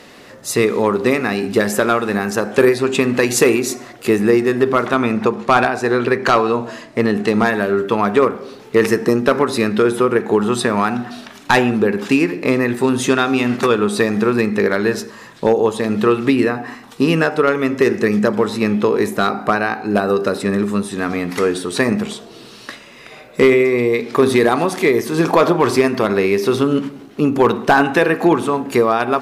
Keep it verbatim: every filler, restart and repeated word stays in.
se ordena y ya está la ordenanza trescientos ochenta y seis, que es ley del departamento para hacer el recaudo en el tema del adulto mayor. El setenta por ciento de estos recursos se van a invertir en el funcionamiento de los centros de integrales o, o centros vida, y naturalmente el treinta por ciento está para la dotación y el funcionamiento de estos centros. Eh, consideramos que esto es el cuatro por ciento, Arley. Esto es un importante recurso que va a dar la